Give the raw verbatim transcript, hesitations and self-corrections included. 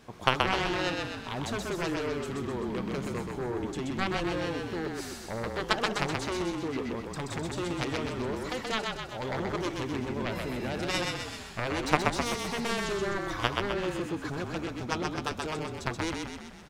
과거에는 안철수 관련 주로도 엮였었고, 이제 이번에는 또, 어, 또 다른 정치인, 또 정치인 관련으로 살짝 어, 언급이 되고 있는 것 같습니다. 하지만 어, 이 정치인 세면으로 과거에 있어서 강력하게 부각을 받았던 적이